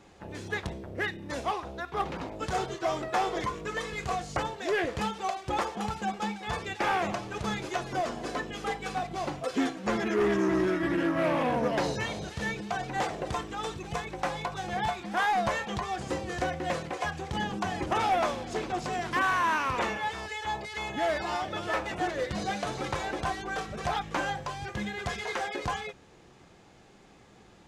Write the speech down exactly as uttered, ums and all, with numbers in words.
The stick hitting the host, the bump, but don't you don't know me. The really boy show me. Yeah. Don't go wrong on the mic, now get out. The way you so, when the mic in my book. I get really, really, really wrong. Things are things like that, but those who make things like hey, hey. In the raw shit that I get, got to well man. Oh, she gon' say, ah. Get up, get up, get up. Yeah, I'm a back in the day. Like a wicked, like a top.